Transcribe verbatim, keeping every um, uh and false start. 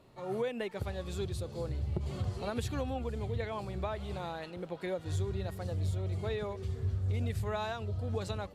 huenda ikafanya vizuri sokoni. Na namshukuru Mungu nimekuja kama mwimbaji na nimepokelewa vizuri, nafanya vizuri. Kwa hiyo hii ni furaha yangu kubwa sana.